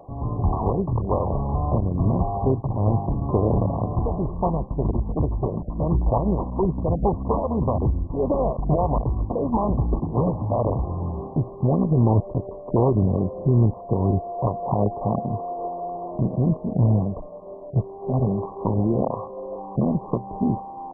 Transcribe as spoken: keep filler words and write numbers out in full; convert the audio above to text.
Great weather and a nice good time to go around. There'll be fun activities for the kids and plenty of free samples for everybody. You're there at Walmart. Save money. We're better. It's one of the most extraordinary human stories of our time. An ancient land is setting for war and for peace.